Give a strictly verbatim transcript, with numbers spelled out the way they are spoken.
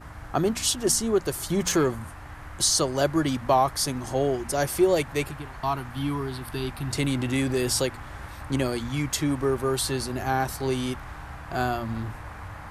I'm interested to see what the future of celebrity boxing holds. I feel like they could get a lot of viewers if they continue to do this, like, you know, a YouTuber versus an athlete. Um,